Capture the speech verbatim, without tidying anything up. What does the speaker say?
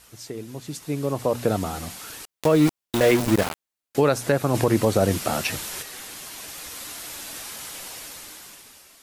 Anselmo si stringono forte la mano. Poi lei dirà: ora Stefano può riposare in pace.